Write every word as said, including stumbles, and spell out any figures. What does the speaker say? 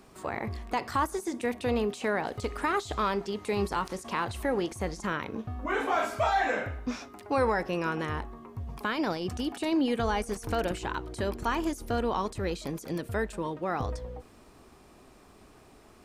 software that causes a drifter named Churro to crash on Deep Dream's office couch for weeks at a time. Where's my spider? We're working on that. Finally, Deep Dream utilizes Photoshop to apply his photo alterations in the virtual world.